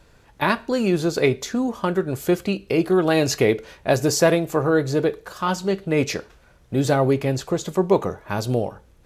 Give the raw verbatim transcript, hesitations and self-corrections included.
Aptly uses a two hundred fifty acre landscape as the setting for her exhibit Cosmic Nature. NewsHour Weekend's Christopher Booker has more.